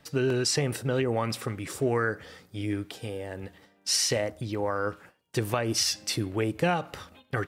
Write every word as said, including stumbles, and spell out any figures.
the same familiar ones from before. You can set your device to wake up, or